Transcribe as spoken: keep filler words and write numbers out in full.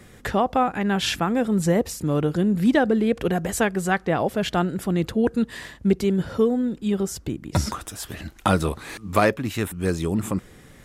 Körper einer schwangeren Selbstmörderin wiederbelebt oder besser gesagt der auferstanden von den Toten mit dem Hirn ihres Babys. Um Gottes Willen. Also weibliche Version von